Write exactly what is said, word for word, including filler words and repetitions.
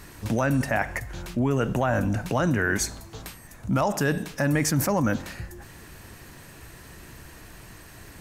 Blendtec, Will It Blend blenders, melt it and make some filament.